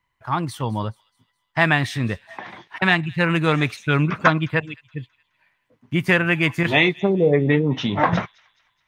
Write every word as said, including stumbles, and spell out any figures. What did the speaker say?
Hangisi olmalı? Hemen şimdi. Hemen gitarını görmek istiyorum. Lütfen gitarını getir. Gitarını getir. Neyi söyleyebilirim ki?